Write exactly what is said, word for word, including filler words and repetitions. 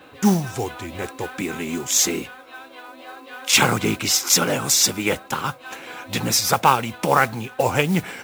důvody netopiriusy. Čarodějky z celého světa dnes zapálí poradní oheň